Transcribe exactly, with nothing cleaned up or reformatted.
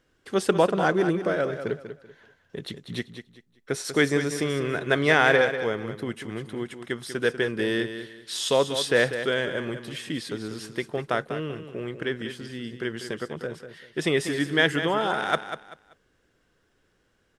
que você bota na água e limpa ela, entendeu? É de- de- de- Essas coisinhas assim, na na minha área, pô, é muito útil, muito útil, porque você depender só do certo é, é muito difícil. Às vezes você tem que contar com, com imprevistos e imprevistos sempre acontecem. E assim, esses vídeos me ajudam a, a